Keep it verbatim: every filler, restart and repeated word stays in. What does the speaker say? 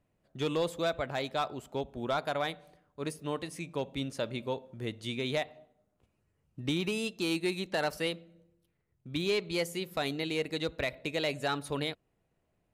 जो लॉस हुआ है पढ़ाई का उसको पूरा करवाएं और इस नोटिस की कॉपी इन सभी को भेजी गई है। डीडीई-केयू की तरफ से बीए बीएससी फाइनल ईयर के जो प्रैक्टिकल एग्जाम्स होने